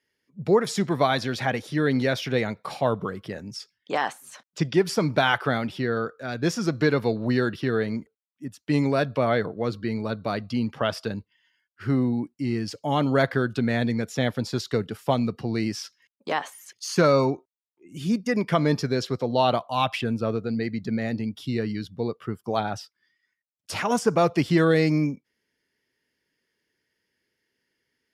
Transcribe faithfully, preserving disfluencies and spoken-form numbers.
Board of Supervisors had a hearing yesterday on car break-ins. Yes. To give some background here, uh, this is a bit of a weird hearing. It's being led by, or was being led by, Dean Preston, who is on record demanding that San Francisco defund the police. Yes. So he didn't come into this with a lot of options other than maybe demanding Kia use bulletproof glass. Tell us about the hearing.